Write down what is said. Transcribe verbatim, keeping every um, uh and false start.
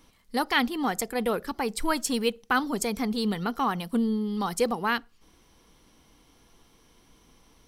แล้วการที่หมอจะกระโดดเข้าไปช่วยชีวิตปั๊มหัวใจทันทีเหมือนเมื่อก่อนเนี่ยคุณหมอเจี๊ยบบอกว่า